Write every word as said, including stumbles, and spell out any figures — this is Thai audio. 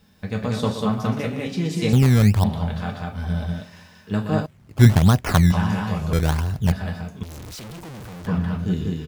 จะประสบความสำเร็จในชื่อเสียงเงินทองนะครับแล้วก็คือสามารถทำได้ก่อนเวลานะครับสิ่งที่คุณควรทำคือ